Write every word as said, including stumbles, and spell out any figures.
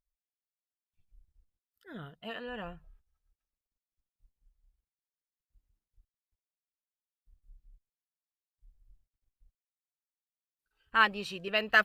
Ah, e allora... Ah, dici, diventa